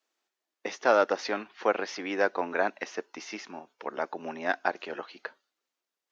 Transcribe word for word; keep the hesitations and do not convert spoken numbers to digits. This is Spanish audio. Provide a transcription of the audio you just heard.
Esta datación fue recibida con gran escepticismo por la comunidad arqueológica.